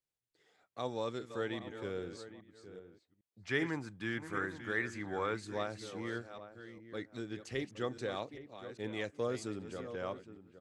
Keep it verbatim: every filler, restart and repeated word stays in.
I love it, Freddie, because Jamin's a dude for as great as he was last year. Like the, the tape jumped out and the athleticism jumped out.